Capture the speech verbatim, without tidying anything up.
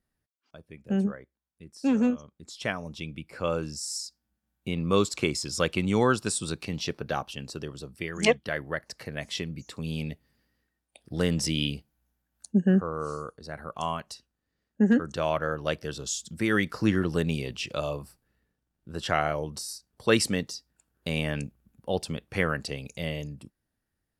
I think that's Mhm. right. It's Mhm. uh, it's challenging because in most cases, like in yours, this was a kinship adoption, so there was a very Yep. direct connection between Lindsay, Mhm. her is that her aunt, Mhm. her daughter. Like there's a s- very clear lineage of the child's placement and ultimate parenting. And